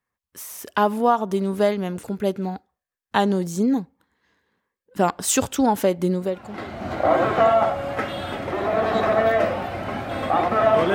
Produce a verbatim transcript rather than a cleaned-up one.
avoir des nouvelles même complètement anodines, enfin surtout en fait des nouvelles complètement...